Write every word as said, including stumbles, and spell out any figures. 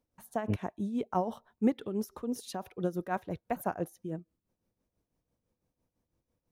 dass da K I auch mit uns Kunst schafft oder sogar vielleicht besser als wir?